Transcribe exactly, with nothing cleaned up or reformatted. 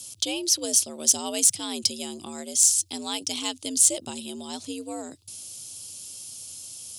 James Whistler was always kind to young artists and liked to have them sit by him while he worked.